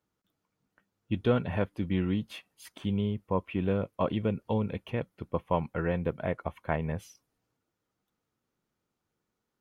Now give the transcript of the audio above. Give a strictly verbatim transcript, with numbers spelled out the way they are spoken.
You don't have to be rich, skinny, popular, or even own a cap to perform a random act of kindness.